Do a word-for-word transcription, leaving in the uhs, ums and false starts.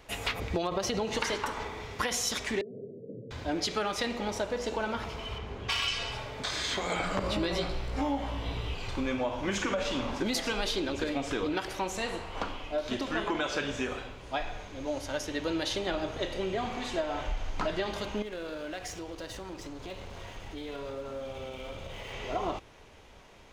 Bon, on va passer donc sur cette presse circulaire. Un petit peu à l'ancienne, comment ça s'appelle? C'est quoi la marque? Tu m'as dit. Oh. Trou de mémoire. Muscle Machine. Muscle Machine, donc euh, français, ouais. Une marque française. Euh, qui est plus commercialisée. Ouais. Ouais, mais bon, ça reste des bonnes machines. Elle tourne bien en plus, elle a, a bien entretenu l'axe de rotation, donc c'est nickel. Et euh, voilà, on va